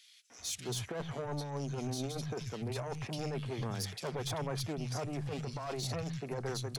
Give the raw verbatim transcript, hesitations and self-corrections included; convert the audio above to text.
The stress hormones and the immune system, they all communicate. Right. As I tell my students, how do you think the body hangs together if it